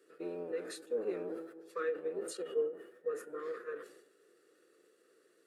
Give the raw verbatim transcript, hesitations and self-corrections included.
being next to him five minutes ago was now an